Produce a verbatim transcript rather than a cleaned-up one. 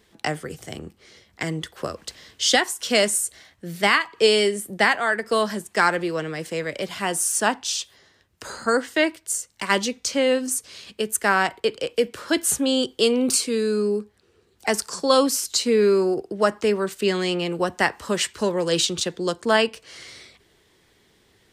everything, end quote. Chef's Kiss, that is, that article has got to be one of my favorite. It has such perfect adjectives. It's got, it, it puts me into as close to what they were feeling and what that push-pull relationship looked like.